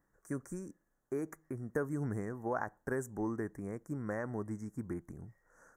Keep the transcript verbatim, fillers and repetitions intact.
क्योंकि एक इंटरव्यू में वो एक्ट्रेस बोल देती हैं कि मैं मोदी जी की बेटी हूँ।